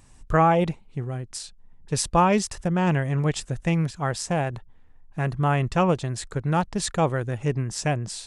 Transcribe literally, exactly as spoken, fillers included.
Pride, he writes, despised the manner in which the things are said, and my intelligence could not discover the hidden sense.